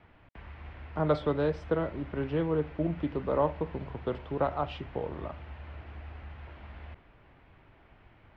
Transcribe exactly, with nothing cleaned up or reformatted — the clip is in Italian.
Alla sua destra il pregevole pulpito barocco con copertura a cipolla.